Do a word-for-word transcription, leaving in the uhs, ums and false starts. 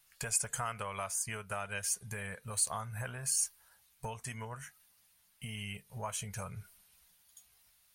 destacando las ciudades de Los Ángeles, Baltimore y Washington.